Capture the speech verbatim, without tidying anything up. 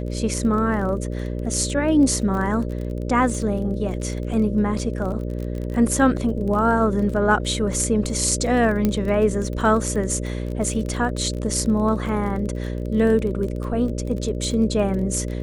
She smiled, a strange smile, dazzling yet enigmatical, and something wild and voluptuous seemed to stir in Gervaise's pulses as he touched the small hand loaded with quaint Egyptian gems